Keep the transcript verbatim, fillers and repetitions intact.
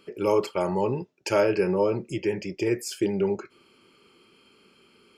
Laut Ramon Teil der neuen Identitätsfindung.